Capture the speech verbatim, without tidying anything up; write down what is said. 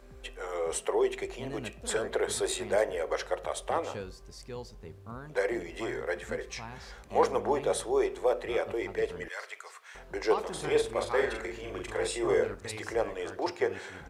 строить какие-нибудь центры созидания Башкортостана, дарю идею, Ради Фаридович, можно будет освоить два-три, а то и пять миллиардиков бюджетных средств, поставить какие-нибудь красивые стеклянные избушки